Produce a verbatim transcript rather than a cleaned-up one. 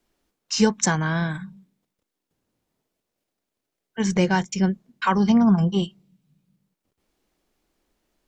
귀엽잖아. 그래서 내가 지금 바로 생각난 게